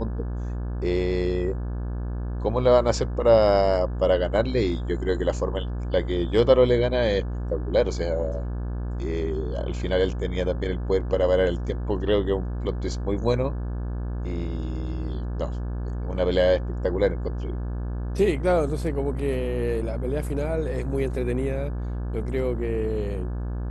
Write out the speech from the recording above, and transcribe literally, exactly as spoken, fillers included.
mundo. Eh, ¿Cómo le van a hacer para, para ganarle? Y yo creo que la forma en la que Jotaro le gana es espectacular. O sea, eh, al final él tenía también el poder para parar el tiempo. Creo que es un plot twist muy bueno. Y no, una pelea espectacular encuentro yo. Sí, claro, entonces como que la pelea final es muy entretenida. Yo creo que